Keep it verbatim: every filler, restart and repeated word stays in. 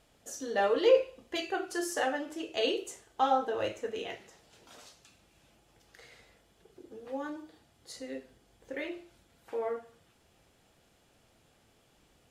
Slowly pick up to seventy-eight all the way to the end. One, two, three, four,